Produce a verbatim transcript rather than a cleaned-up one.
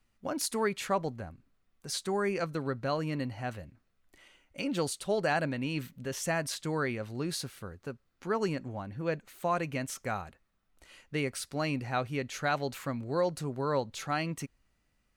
One story troubled them, the story of the rebellion in heaven. Angels told Adam and Eve the sad story of Lucifer, the brilliant one who had fought against God. They explained how he had traveled from world to world trying to